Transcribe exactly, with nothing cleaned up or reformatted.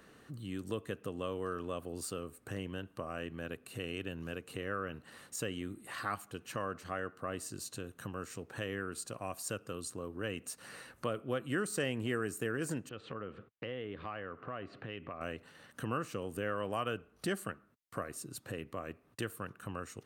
You look at the lower levels of payment by Medicaid and Medicare and say you have to charge higher prices to commercial payers to offset those low rates. But what you're saying here is there isn't just sort of a higher price paid by commercial. There are a lot of different prices paid by different commercial